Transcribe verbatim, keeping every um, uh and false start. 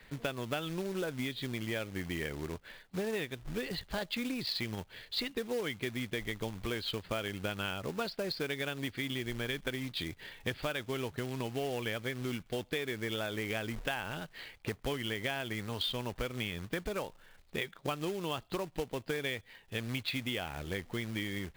Diventano dal nulla dieci miliardi di euro. Vedete, facilissimo. Siete voi che dite che è complesso fare il denaro. Basta essere grandi figli di meretrici e fare quello che uno vuole, avendo il potere della legalità, che poi legali non sono per niente, però eh, quando uno ha troppo potere eh, micidiale, quindi